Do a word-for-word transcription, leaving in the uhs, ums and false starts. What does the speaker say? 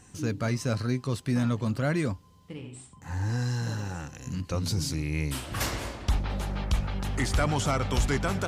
¿De países ricos piden lo contrario? Ah, entonces sí. Estamos hartos de tanta